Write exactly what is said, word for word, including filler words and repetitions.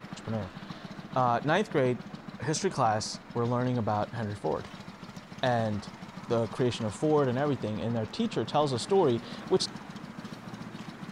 entrepreneur. Uh, ninth grade history class, we're learning about Henry Ford and the creation of Ford and everything, and our teacher tells a story which